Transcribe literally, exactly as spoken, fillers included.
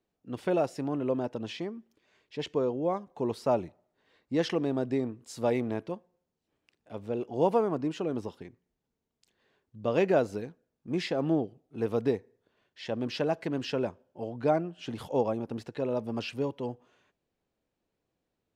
נופל האסימון ללא מעט אנשים, שיש פה אירוע קולוסלי. יש לו ממדים צבאיים נטו, אבל רוב הממדים שלו הם אזרחיים. ברגע הזה, מי שאמור לוודא שהממשלה כממשלה, אורגן שלכאורה, אם אתה מסתכל עליו ומשווה אותו